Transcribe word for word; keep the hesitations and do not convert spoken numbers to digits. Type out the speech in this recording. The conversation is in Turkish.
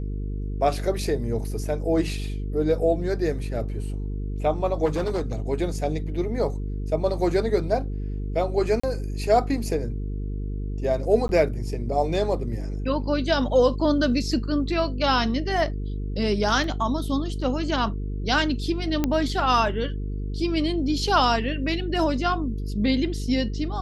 Başka bir şey mi yoksa? Sen o iş böyle olmuyor diye mi şey yapıyorsun? Sen bana kocanı gönder. Kocanın senlik bir durumu yok. Sen bana kocanı gönder. Ben kocanı şey yapayım senin. Yani o mu derdin senin? Ben anlayamadım yani. Yok hocam, o konuda bir sıkıntı yok yani de e, yani ama sonuçta hocam yani kiminin başı ağrır, kiminin dişi ağrır. Benim de hocam belim siyatiğimi